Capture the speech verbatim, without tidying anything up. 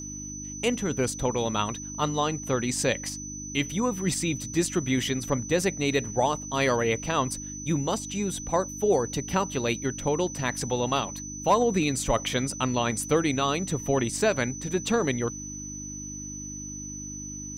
Enter this total amount on line thirty-six. If you have received distributions from designated Roth I R A accounts, you must use Part four to calculate your total taxable amount. Follow the instructions on lines thirty-nine to forty-seven to determine your